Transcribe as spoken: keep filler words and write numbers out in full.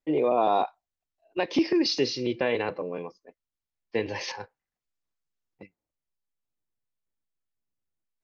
には、な、寄付して死にたいなと思いますね。全財産。